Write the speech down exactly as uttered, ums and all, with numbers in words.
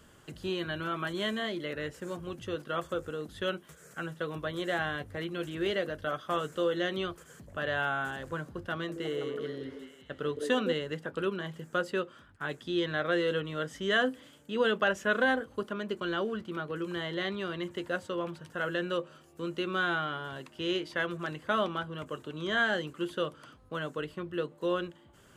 Aquí en La Nueva Mañana, y le agradecemos mucho el trabajo de producción a nuestra compañera Karina Olivera, que ha trabajado todo el año para, bueno, justamente el, la producción de, de esta columna, de este espacio aquí en la radio de la universidad. Y bueno, para cerrar justamente con la última columna del año, en este caso vamos a estar hablando de un tema que ya hemos manejado más de una oportunidad, incluso, bueno, por ejemplo, con